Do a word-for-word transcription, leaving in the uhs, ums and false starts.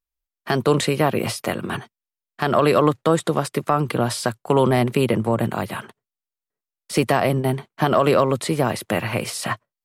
Hän tunsi järjestelmän. Hän oli ollut toistuvasti vankilassa kuluneen viiden vuoden ajan. Sitä ennen hän oli ollut sijaisperheissä,